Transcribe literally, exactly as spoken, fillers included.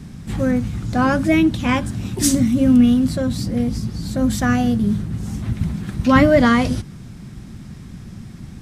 for dogs and cats in the Humane Society. Why would I?